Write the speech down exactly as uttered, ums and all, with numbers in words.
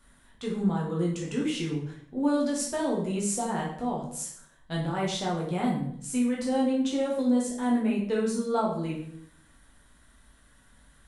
to whom I will introduce you, will dispel these sad thoughts, and I shall again see returning cheerfulness animate those lovely